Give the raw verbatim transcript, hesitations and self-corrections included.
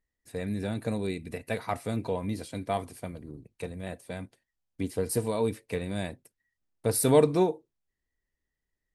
فاهمني؟ زمان كانوا بي- بتحتاج حرفيا قواميس عشان تعرف تفهم الكلمات، فاهم؟ بيتفلسفوا قوي في الكلمات. بس برضو